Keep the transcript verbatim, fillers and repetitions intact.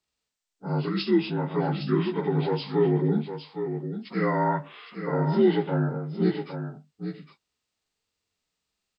зарегистрируется на файловой бирже, который называется Fail.ru, и вложит там некий